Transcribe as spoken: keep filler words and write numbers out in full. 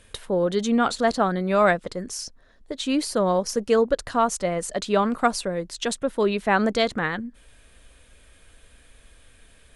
For did you not let on in your evidence that you saw Sir Gilbert Carstairs at yon crossroads just before you found the dead man?"